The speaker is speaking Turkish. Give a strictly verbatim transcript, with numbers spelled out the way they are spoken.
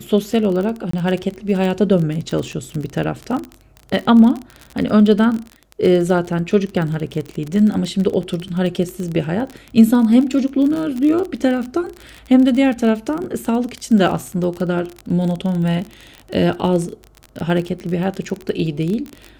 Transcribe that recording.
sosyal olarak hani hareketli bir hayata dönmeye çalışıyorsun bir taraftan. E, ama hani önceden e, zaten çocukken hareketliydin ama şimdi oturdun, hareketsiz bir hayat. İnsan hem çocukluğunu özlüyor bir taraftan, hem de diğer taraftan e, sağlık için de aslında o kadar monoton ve e, az hareketli bir hayat da çok da iyi değil.